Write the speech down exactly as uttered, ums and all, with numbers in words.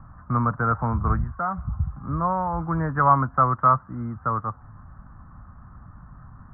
numer telefonu do rodzica. No ogólnie działamy cały czas i cały czas